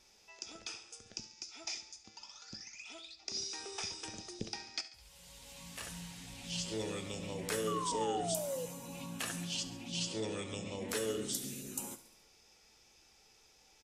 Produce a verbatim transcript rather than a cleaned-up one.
Slurring on my words, words. Slurring on my words.